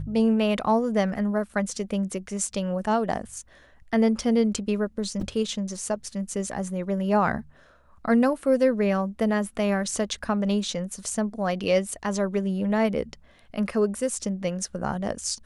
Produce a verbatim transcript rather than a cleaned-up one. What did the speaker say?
being made, all of them in reference to things existing without us, and intended to be representations of substances as they really are, are no further real than as they are such combinations of simple ideas as are really united and coexist in things without us,